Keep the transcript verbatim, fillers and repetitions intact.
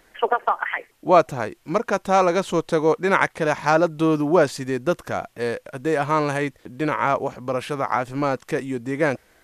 suuqa soo qaxay waa tahay marka taa laga soo tago dhinaca kale xaaladoodu waa sidee dadka ee haday ahaan lahayd dhinaca waxbarashada caafimaadka iyo deegaanka